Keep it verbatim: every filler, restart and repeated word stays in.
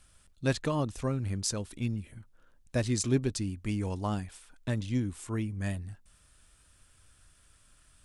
Let God throne himself in you, that his liberty be your life, and you free men.